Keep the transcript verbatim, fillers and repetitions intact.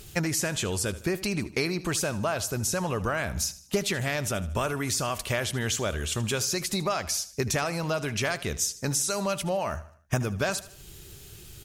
and essentials at fifty to eighty percent less than similar brands. Get your hands on buttery soft cashmere sweaters from just sixty bucks, Italian leather jackets, and so much more. And the best